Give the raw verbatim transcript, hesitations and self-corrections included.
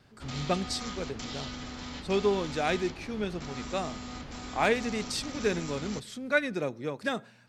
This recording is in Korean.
금방 친구가 됩니다. 저도 이제 아이들 키우면서 보니까 아이들이 친구 되는 거는 뭐 순간이더라고요. 그냥